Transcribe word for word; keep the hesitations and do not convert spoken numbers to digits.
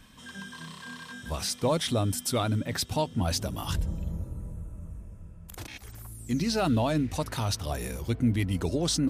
Was Deutschland zu einem Exportmeister macht. In dieser neuen Podcast-Reihe rücken wir die großen